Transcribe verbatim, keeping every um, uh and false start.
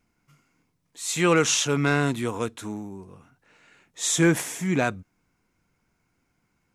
Sur le chemin du retour, ce fut la